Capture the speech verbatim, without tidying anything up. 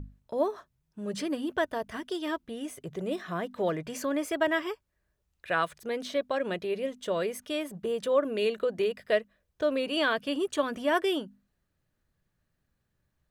ओह, मुझे नहीं पता था कि यह पीस इतने हाई क्वालिटी सोने से बना है। क्राफ्ट्समैनशिप और मटीरियल चॉइस के इस बेजोड़ मेल को देखकर तो मेरी आंखें ही चौंधिया गईं।